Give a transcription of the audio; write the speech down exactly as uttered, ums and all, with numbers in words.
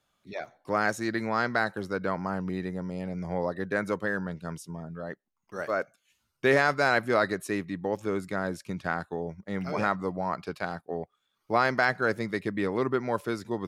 Yeah. Glass eating linebackers that don't mind meeting a man in the hole. Like a Denzel Perryman comes to mind, right? Right. But they have that, I feel like, at safety. Both of those guys can tackle and oh, yeah. have the want to tackle. Linebacker, I think they could be a little bit more physical, but